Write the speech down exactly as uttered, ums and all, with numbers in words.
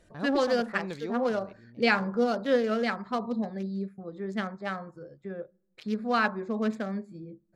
最后这个塔式它会有两个就是有两套不同的衣服，就是像这样子，就是皮肤啊，比如说会升级。